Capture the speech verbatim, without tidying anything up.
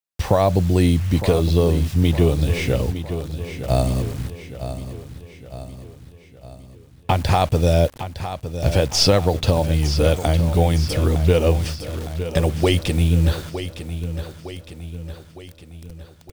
probably because probably, of me doing this show. Me doing this show. Um, um, on top of that, on top of that, I've had several tell me that I'm going through a bit of an awakening. Awakening. Awakening. Awakening.